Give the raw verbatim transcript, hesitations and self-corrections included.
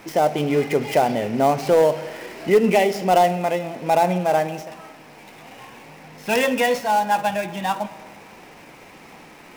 sa ating YouTube channel, no? So, yun guys, maraming maraming maraming maraming So, yun guys, uh, napanood nyo na akong